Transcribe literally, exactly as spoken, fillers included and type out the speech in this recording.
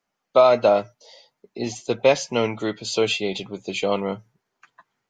Bada is the best known group associated with the genre.